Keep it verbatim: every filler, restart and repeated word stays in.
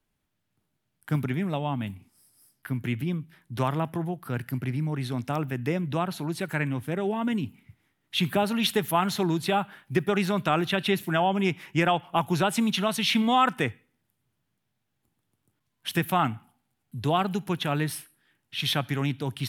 Când privim la oameni, când privim doar la provocări, când privim orizontal, vedem doar soluția care ne oferă oamenii. Și în cazul lui Ștefan, soluția de pe orizontal, ceea ce spuneau oamenii, erau acuzații mincinoase și moarte. Ștefan, doar după ce a ales și și-a pironit ochii